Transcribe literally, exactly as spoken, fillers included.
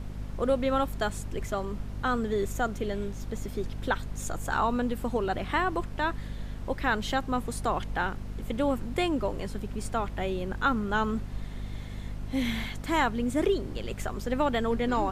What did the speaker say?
Och då blir man oftast liksom anvisad till en specifik plats. Att säga, ja men du får hålla dig här borta. Och kanske att man får starta, för då, den gången så fick vi starta i en annan eh, tävlingsring liksom. Så det var den ordinarie